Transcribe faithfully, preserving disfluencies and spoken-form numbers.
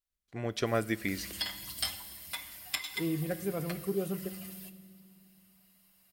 mucho más difícil. Y mira que se me hace muy curioso el tema.